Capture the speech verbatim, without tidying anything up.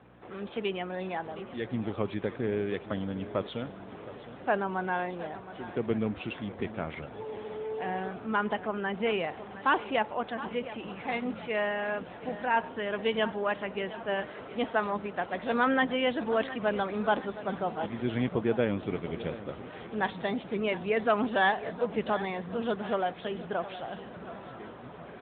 Siebie Niemylianem. Jak im wychodzi, tak jak pani na nich patrzy? Fenomenalnie. Czyli to będą przyszli piekarze. Mam taką nadzieję. Pasja w oczach dzieci i chęć współpracy, robienia bułeczek jest niesamowita. Także mam nadzieję, że bułeczki będą im bardzo smakować. Widzę, że nie powiadają surowego ciasta. Na szczęście nie. Wiedzą, że upieczone jest dużo, dużo lepsze i zdrowsze.